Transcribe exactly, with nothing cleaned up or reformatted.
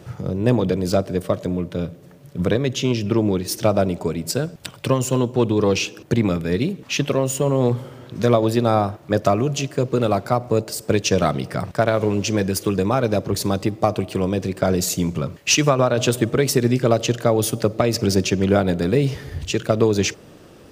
nemodernizate de foarte multă vreme, cinci drumuri Strada Nicoriță, tronsonul Podul Roș Primăverii și tronsonul de la uzina metalurgică până la capăt spre ceramica, care are o lungime destul de mare, de aproximativ patru kilometri cale simplă. Și valoarea acestui proiect se ridică la circa o sută paisprezece milioane de lei, circa douăzeci